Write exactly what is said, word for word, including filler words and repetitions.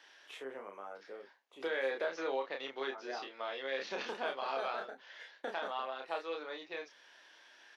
缺什么嘛就对，但是我肯定不会执行嘛，因为太麻烦了，太麻烦。他说什么一天